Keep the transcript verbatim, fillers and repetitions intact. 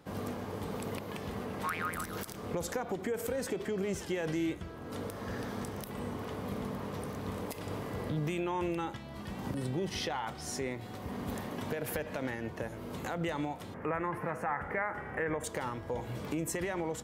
Lo scappo più è fresco e più rischia di, di non sgusciarsi perfettamente. Abbiamo la nostra sacca e lo scampo. Inseriamo lo